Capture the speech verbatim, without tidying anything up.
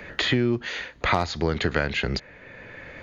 two possible interventions.